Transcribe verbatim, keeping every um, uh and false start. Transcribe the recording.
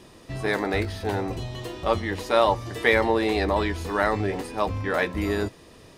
examination of yourself, your family, and all your surroundings help your ideas.